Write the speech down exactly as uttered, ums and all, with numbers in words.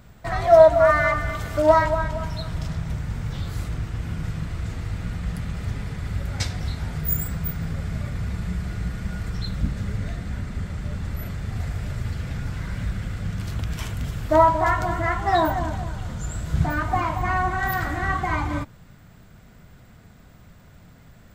โยมมาตัวโดนฟังอีกครั้งหนึ่งสามแปดเก้าห้าห้าแปดหนึ่ง